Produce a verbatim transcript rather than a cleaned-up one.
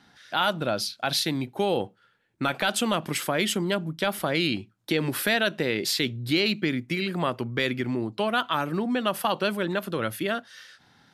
άντρας, αρσενικό, να κάτσω να προσφαΐσω μια μπουκιά φαΐ και μου φέρατε σε γκέι περιτύλιγμα το μπέργκερ μου, τώρα αρνούμε να φάω. Το έβγαλε μια φωτογραφία